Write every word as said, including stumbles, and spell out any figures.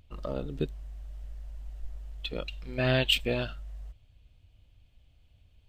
a little bit to match the